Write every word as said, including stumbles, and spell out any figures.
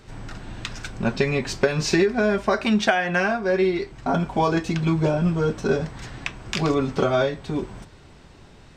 Nothing expensive. Uh, fucking China, very unquality glue gun, but uh, we will try to